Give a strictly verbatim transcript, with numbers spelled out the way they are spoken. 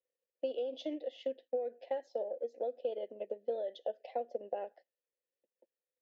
The ancient Schuttburgh Castle is located near the village of Kautenbach.